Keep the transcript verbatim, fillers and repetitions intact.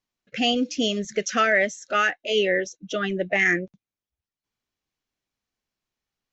Pain Teens guitarist Scott Ayers joined the band.